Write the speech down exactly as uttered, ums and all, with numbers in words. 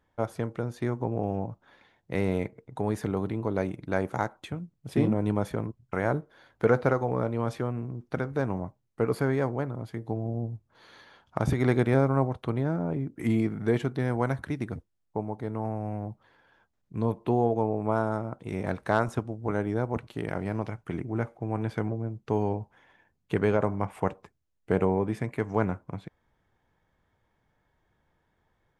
siempre han sido como, eh, como dicen los gringos, li- live action, así, no ¿Sí? animación real, pero esta era como de animación tres D nomás, pero se veía buena, así como, así que le quería dar una oportunidad y, y de hecho tiene buenas críticas, como que no, no tuvo como más eh, alcance, popularidad, porque habían otras películas como en ese momento que pegaron más fuerte, pero dicen que es buena, así.